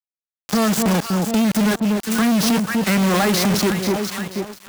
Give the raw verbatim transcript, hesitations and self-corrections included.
personal, intimate friendship and relationship.